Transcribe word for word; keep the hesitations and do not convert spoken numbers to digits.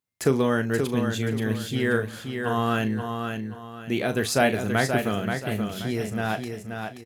to Lauren Richmond to Lauren Junior here, here on, on the other side, the of, the other microphone, side of the microphone, and he is not. He is not